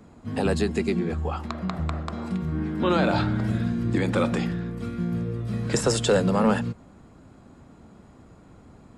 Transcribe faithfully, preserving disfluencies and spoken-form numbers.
È la gente che vive qua. Manuela, diventerà te. Che sta succedendo, Manuela?